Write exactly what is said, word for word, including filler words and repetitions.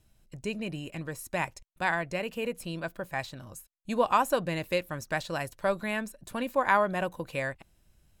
dignity, and respect by our dedicated team of professionals. You will also benefit from specialized programs, twenty-four hour medical care,